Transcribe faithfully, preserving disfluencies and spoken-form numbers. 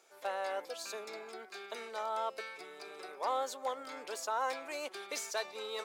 Father soon, and ah, but he was wondrous angry. He said, "Ye